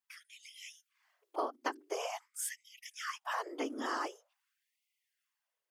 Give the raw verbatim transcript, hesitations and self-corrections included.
ขึ้นเรื่อยๆเพราะตั๊กแตนสามารถขยายพันธุ์ได้ง่าย